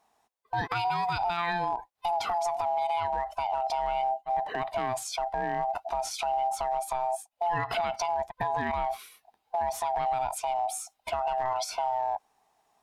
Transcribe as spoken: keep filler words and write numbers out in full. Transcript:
Well, I know that now, in terms of the media work that you're doing with the podcast or the streaming services, you're connecting with a lot of mostly women, it seems, caregivers who